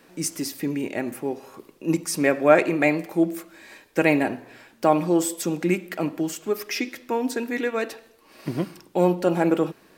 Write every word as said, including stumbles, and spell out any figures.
ist das für mich einfach nichts mehr war in meinem Kopf drinnen. Dann hast du zum Glück einen Postwurf geschickt bei uns in Willewald. Mhm. Und dann haben wir da